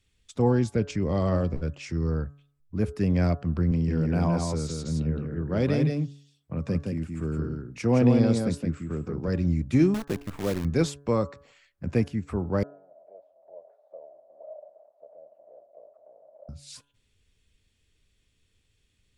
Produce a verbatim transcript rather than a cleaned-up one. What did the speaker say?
stories that you are, that you're lifting up and bringing your analysis and your, your writing. I want to thank, thank you for joining, joining us. us. Thank, thank you for the writing you do. Thank you for writing this book. And thank you for writing.